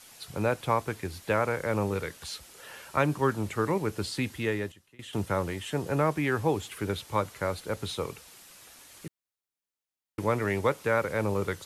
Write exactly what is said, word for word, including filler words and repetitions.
and that topic is data analytics. I'm Gordon Turtle with the C P A Education Foundation, and I'll be your host for this podcast episode. If you're wondering what data analytics